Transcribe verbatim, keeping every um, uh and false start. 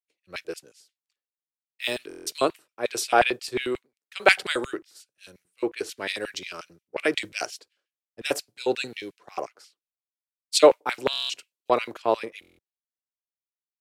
in my business. And this month, I decided to come back to my roots and focus my energy on what I do best, and that's building new products. So I've launched what I'm calling a